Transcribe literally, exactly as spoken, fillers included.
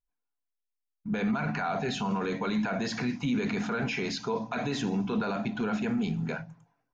Ben marcate sono le qualità descrittive che Francesco ha desunto dalla pittura fiamminga.